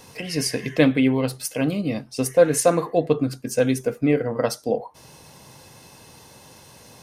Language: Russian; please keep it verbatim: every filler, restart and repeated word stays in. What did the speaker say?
Кризисы и темпы его распространения застали самых опытных специалистов мира врасплох.